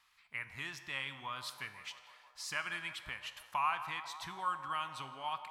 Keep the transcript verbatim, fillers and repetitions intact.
And his day was finished. Seven innings pitched, five hits, two earned runs, a walk,